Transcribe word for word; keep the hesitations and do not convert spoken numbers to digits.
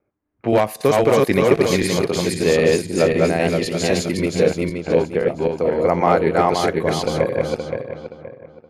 που αυτός πρότεινε και προχειρήσει το Σιντζές, δηλαδή να έχεις μια τιμή το γραμμάριο και το σήκωσε.